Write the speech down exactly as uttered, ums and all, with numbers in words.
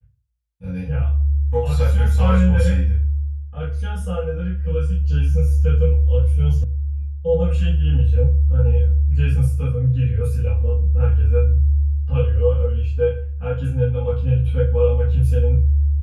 Hani Ya çok sert aksiyon bir savaş sahneleri olsaydı. aksiyon sahneleri klasik Jason Statham aksiyon sahneleri. Ona bir şey diyemeyeceğim. Hani Jason Statham giriyor silahla herkese tarıyor. Öyle işte herkesin elinde makineli tüfek var ama kimsenin